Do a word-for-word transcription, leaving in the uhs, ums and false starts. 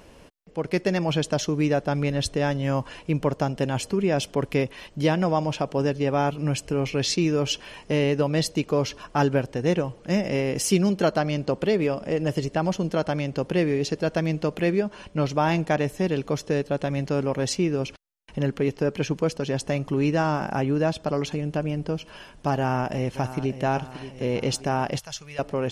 ¿Por qué tenemos esta subida también este año importante en Asturias? Porque ya no vamos a poder llevar nuestros residuos eh, domésticos al vertedero ¿eh? Eh, sin un tratamiento previo. Eh, necesitamos un tratamiento previo y ese tratamiento previo nos va a encarecer el coste de tratamiento de los residuos. En el proyecto de presupuestos ya está incluida ayudas para los ayuntamientos para eh, facilitar eh, esta, esta subida progresiva.